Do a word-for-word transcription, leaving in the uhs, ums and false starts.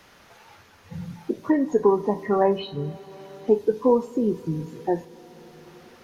The principal decorations take the four seasons as